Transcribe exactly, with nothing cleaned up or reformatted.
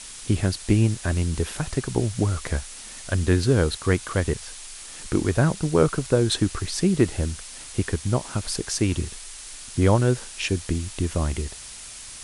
He has been an indefatigable worker and deserves great credit, but without the work of those who preceded him, he could not have succeeded. The honours should be divided.